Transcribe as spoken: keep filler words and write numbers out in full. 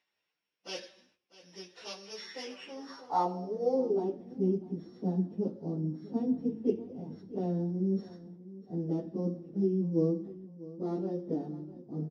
But, but the conversations are more likely to center on scientific experiments and laboratory work rather than on